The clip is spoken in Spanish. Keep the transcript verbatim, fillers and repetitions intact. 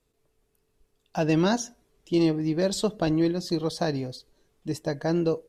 Además, tiene diversos pañuelos y rosarios, destacando